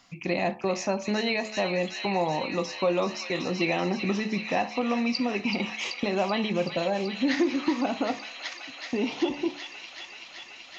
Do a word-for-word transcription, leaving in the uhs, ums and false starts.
crear cosas. ¿No llegaste a ver como los Holocs que los llegaron a crucificar por lo mismo de que le daban libertad al jugador? Sí.